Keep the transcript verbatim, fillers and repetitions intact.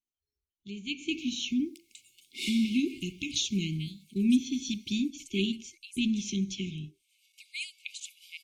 Les exécutions ont lieu à Parchman, au Mississippi State Penitentiary.